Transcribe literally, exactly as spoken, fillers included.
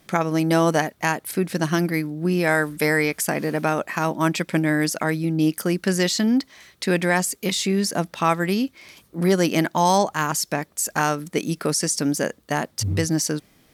probably know that at Food for the Hungry, we are very excited about how entrepreneurs are uniquely positioned to address issues of poverty, really in all aspects of the ecosystems that, that mm-hmm. businesses